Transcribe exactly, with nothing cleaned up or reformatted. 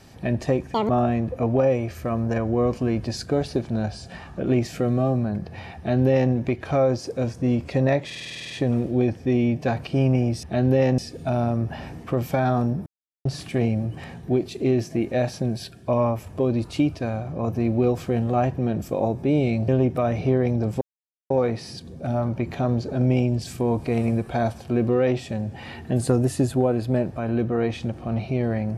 and take the mind away from their worldly discursiveness, at least for a moment. And then because of the connection with the Dakinis, and then um, profound stream, which is the essence of bodhicitta, or the will for enlightenment for all being, really by hearing the voice, voice um, becomes a means for gaining the path to liberation. And so this is what is meant by liberation upon hearing.